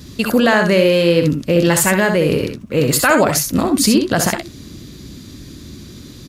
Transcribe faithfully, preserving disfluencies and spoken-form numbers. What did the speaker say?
película de eh, la saga de eh, Star Wars, ¿no? Sí, la saga.